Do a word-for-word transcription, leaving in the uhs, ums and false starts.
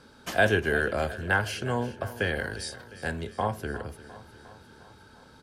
editor of "National Affairs" and the author of